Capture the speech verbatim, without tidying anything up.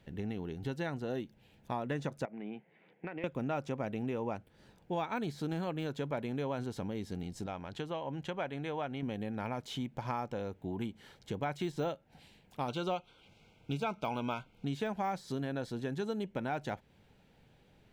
零零五零，就这样子而已。好，连续十年，那你会滚到九百零六万。哇，啊，你十年后你有九百零六万是什么意思？你知道吗？就是说我们九百零六万，你每年拿到七趴的股利，九八七十二，啊，就是说你这样懂了吗？你先花十年的时间，就是你本来要缴